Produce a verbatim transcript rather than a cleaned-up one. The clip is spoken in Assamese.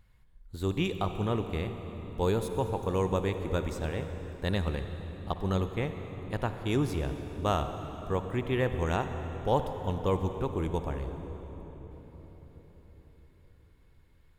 যদি আপোনালোকে বয়স্কসকলৰ বাবে কিবা বিচাৰে, তেনেহ'লে আপোনালোকে এটা সেউজীয়া বা প্ৰকৃতিৰে ভৰা পথ অন্তৰ্ভুক্ত কৰিব পাৰে।